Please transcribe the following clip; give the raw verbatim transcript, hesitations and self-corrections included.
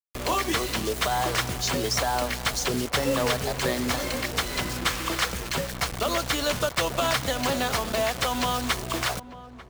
Ile pale, shile sawa, usinipenda watapenda. Solo kile pato bate mwena ombe come on.